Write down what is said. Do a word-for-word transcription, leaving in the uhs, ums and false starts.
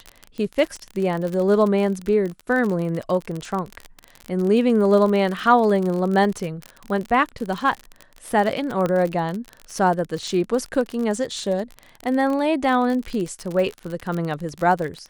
he fixed the end of the little man's beard firmly in the oaken trunk, and leaving the little man howling and lamenting, went back to the hut, set it in order again, saw that the sheep was cooking as it should, and then lay down in peace to wait for the coming of his brothers.